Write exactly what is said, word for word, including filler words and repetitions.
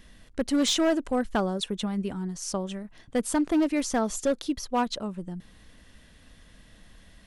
But to assure the poor fellows, rejoined the honest soldier, that something of yourself still keeps watch over them,